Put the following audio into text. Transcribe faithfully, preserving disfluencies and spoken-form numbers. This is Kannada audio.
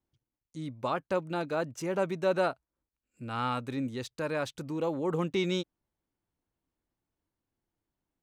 ಈ ಬಾತ್ಟಬ್ನ್ಯಾಗ ಜೇಡ ಬಿದ್ದದ ನಾ ಅದ್ರಿಂದ್ ಎಷ್ಟರೆ ಅಷ್ಟ್ ದೂರ ಓಡ್ಹೊಂಟಿನಿ.